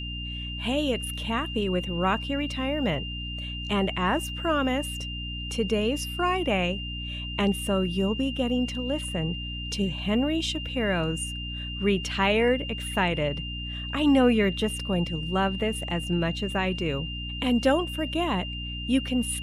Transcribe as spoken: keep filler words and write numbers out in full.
Hey, it's Kathy with Rocky Retirement. And as promised, today's Friday, and so you'll be getting to listen to Henry Shapiro's Retired Excited. I know you're just going to love this as much as I do. And don't forget, you can